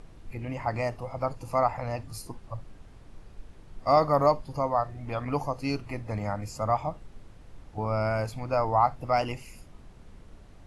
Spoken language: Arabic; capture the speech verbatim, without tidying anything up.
كانوني حاجات، وحضرت فرح هناك بالصدفة. اه جربته طبعا، بيعملوه خطير جدا يعني الصراحة. واسمه ده، وقعدت بقى الف